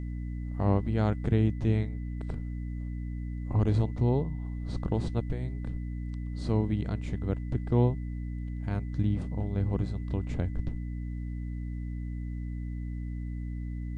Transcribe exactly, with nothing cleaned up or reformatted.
uh, we are creating horizontal scroll snapping, so we uncheck vertical and leave only horizontal checked.